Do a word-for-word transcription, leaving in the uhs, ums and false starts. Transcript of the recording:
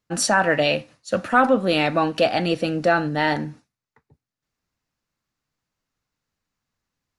on Saturday, so probably I won't get anything done then.